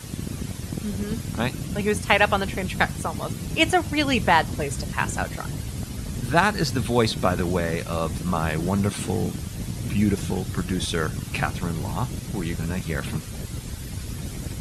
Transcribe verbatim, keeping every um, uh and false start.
Mm-hmm. Right? Like he was tied up on the train tracks almost. It's a really bad place to pass out drunk. That is the voice, by the way, of my wonderful, beautiful producer, Catherine Law, who you're going to hear from